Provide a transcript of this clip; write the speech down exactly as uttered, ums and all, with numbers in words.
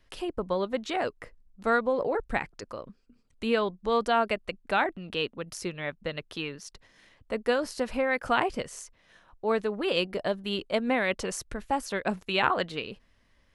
capable of a joke, verbal or practical. The old bulldog at the garden gate would sooner have been accused, the ghost of Heraclitus, or the wig of the emeritus professor of theology.